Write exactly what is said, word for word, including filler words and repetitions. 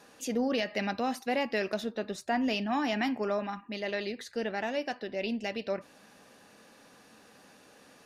Leidsid uurijad tema toast veretööl kasutatud Stanley noa ja mängulooma, millel oli üks kõrv ära lõigatud ja rind läbi tork.